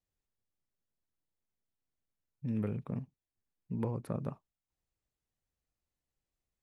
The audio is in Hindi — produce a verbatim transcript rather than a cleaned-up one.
बिल्कुल। बहुत ज़्यादा।